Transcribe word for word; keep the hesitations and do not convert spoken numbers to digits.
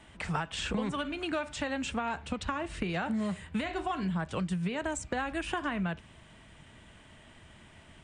Quatsch. Hm. Unsere Minigolf-Challenge war total fair. Ja. Wer gewonnen hat und wer das Bergische Heimat